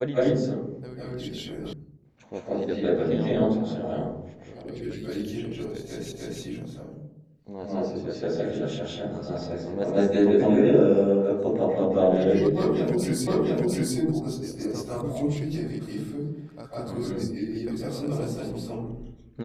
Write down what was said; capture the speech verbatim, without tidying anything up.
Valide. Ah oui, oui, je, je- Je crois qu'on Bon, il a il a paniqué, paniqué, hein. hein, ça sert à rien. Je crois qu'il a dû paniquer, genre, c'était c'était c'était assis, j'en sais rien. Ouais, ça Non, c'est c'est c'est ça qu'il a cherché, hein, ça, ça, un ça. match Bah, d'être détendu, détendu, euh, quand t'en t'en parles déjà, Ouais, ouais, en bien fait, c'est foutu, c'est quoi, bien en fait, c'est foutu. c'est bon, c'était c'était un peu confiant, il y avait des feux à Ah, côté, oui, et, et, et oui, personne dans la salle, il me semble.